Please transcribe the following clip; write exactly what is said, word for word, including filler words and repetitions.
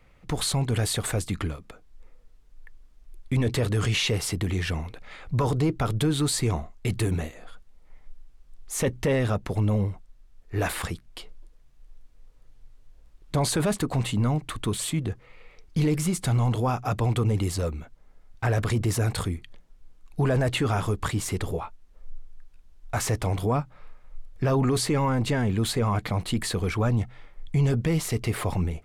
pour cent de la surface du globe. Une terre de richesse et de légende, bordée par deux océans et deux mers. Cette terre a pour nom l'Afrique. Dans ce vaste continent, tout au sud, il existe un endroit abandonné des hommes, à l'abri des intrus, où la nature a repris ses droits. À cet endroit, là où l'océan Indien et l'océan Atlantique se rejoignent, une baie s'était formée,